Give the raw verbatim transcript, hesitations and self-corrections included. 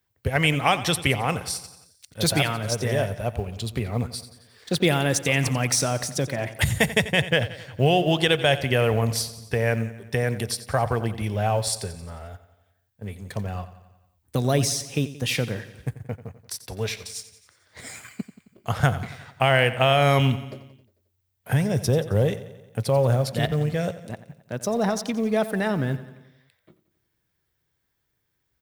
I mean, just be honest. Just be honest. At, yeah. yeah, at that point, just be honest. Just be honest. Dan's mic sucks. It's okay. we'll we'll get it back together once Dan Dan gets properly deloused and uh, and he can come out. The lice hate the sugar. It's delicious. uh, all right. Um, I think that's it, right? That's all the housekeeping that, we got? That, that's all the housekeeping we got for now, man.